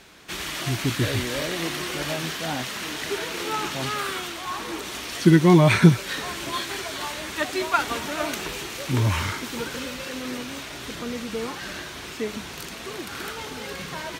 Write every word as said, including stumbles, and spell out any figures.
Sini kau lah. Wah.